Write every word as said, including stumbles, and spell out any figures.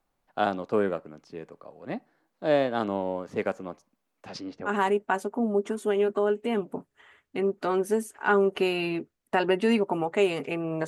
あの東洋学の知恵とかをね、えー、あの生活の足しにしておく。Bajar y paso con mucho sueño todo el tiempo. Entonces, aunque tal vez yo digo como, ok, en, en